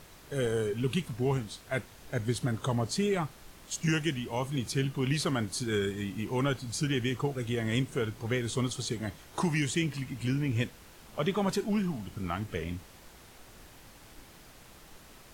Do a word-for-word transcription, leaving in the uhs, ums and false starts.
øh, logik for burhøns, at, at hvis man kommer til at styrke de offentlige tilbud, ligesom man øh, i, under de tidligere V K regeringer indførte private sundhedsforsikringer, kunne vi jo se en glidning hen. Og det kommer til at udhule på den lange bane.